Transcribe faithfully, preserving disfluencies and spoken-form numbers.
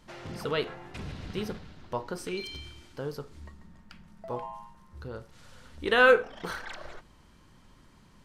So wait, these are bokka seeds? Those are bokka... You know...